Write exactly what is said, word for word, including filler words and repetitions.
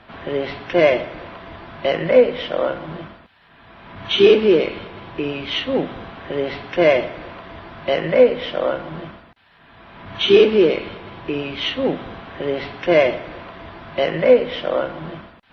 este eleison, Kyrie Iisu Christe eleison, Kyrie Iisu Christe eleison.